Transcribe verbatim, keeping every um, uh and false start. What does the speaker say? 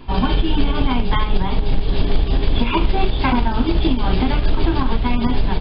お持ちにならない場合は、始発駅からの運賃をいただくことがございますので、